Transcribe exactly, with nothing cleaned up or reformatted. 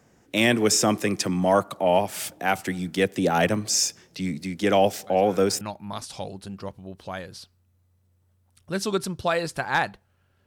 and with something to mark off after you get the items? Do you do you get all, all of those? Not must-holds and droppable players. Let's look at some players to add.